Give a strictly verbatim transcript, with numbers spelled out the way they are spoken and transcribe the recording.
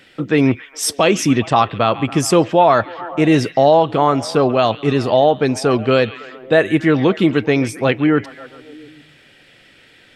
something spicy to talk about, because so far it has all gone so well. It has all been so good that if you're looking for things like we were